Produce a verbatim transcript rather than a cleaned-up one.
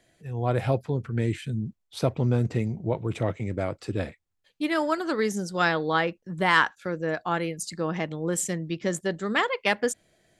and a lot of helpful information supplementing what we're talking about today. You know, one of the reasons why I like that for the audience to go ahead and listen, because the dramatic episode